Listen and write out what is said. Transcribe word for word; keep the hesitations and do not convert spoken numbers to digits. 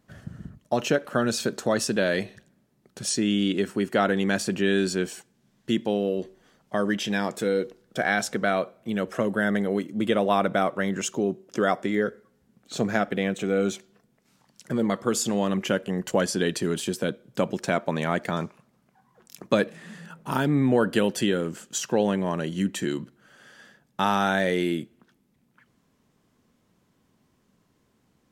I'll check Chronosfit twice a day to see if we've got any messages, if people are reaching out to, to ask about, you know, programming. We, we get a lot about Ranger School throughout the year, so I'm happy to answer those. And then my personal one, I'm checking twice a day too. It's just that double tap on the icon. But I'm more guilty of scrolling on a YouTube. I